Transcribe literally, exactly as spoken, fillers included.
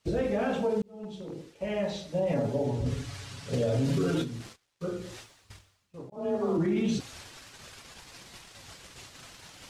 Hey guys, what are you doing so cast down, Lord? Yeah, for whatever reason,